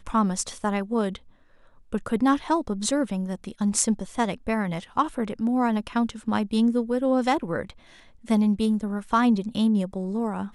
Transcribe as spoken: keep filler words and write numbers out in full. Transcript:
promised that I would, but could not help observing that the unsympathetic baronet offered it more on account of my being the widow of Edward than in being the refined and amiable Laura.